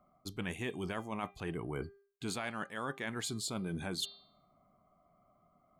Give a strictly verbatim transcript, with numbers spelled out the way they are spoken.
has been a hit with everyone I've played it with. Designer Eric Anderson Sundin has